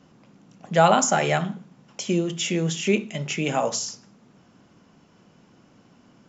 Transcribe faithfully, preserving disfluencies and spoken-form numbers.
Jalan Sayang, Tew Chew Street and Tree House.